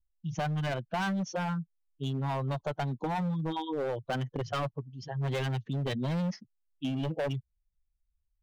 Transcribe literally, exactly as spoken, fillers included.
quizás no le alcanza y no, no está tan cómodo o tan estresados porque quizás no llegan a fin de mes y les,